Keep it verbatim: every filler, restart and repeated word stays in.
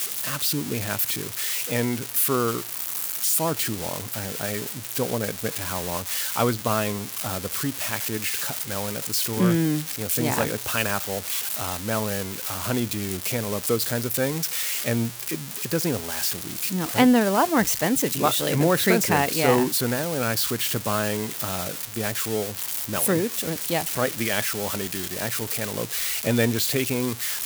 Absolutely have to. And for far too long, I, I don't want to admit to how long, I was buying uh, the prepackaged cut melon at the store. Mm, you know, things yeah. like, like pineapple, uh, melon, uh, honeydew, cantaloupe, those kinds of things. And it, it doesn't even last a week. No, right? And they're a lot more expensive usually. More expensive. Pre-cut, yeah. So, so Natalie and I switched to buying uh, the actual melon. Fruit, or, yeah. Right, the actual honeydew, the actual cantaloupe. And then just taking